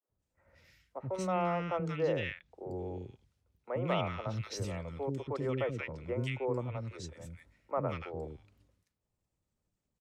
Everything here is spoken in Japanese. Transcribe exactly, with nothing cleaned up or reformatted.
まあ、そんな感じで、こう、まあ、今話しているのはポートフォリオタイプの原稿の話ですね。まだこう